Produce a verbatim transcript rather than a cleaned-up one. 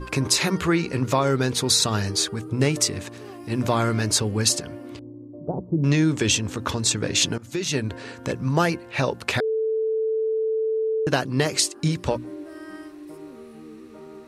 Contemporary environmental science with native environmental wisdom. That's a new vision for conservation, a vision that might help carry that next epoch.